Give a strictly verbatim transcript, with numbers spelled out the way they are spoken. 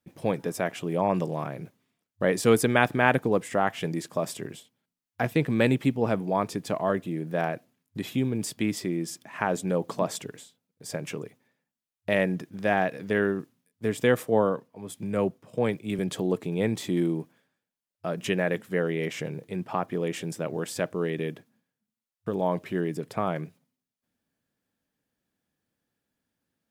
point that's actually on the line, right? So it's a mathematical abstraction, these clusters. I think many people have wanted to argue that the human species has no clusters, essentially, and that there there's therefore almost no point even to looking into uh, genetic variation in populations that were separated for long periods of time.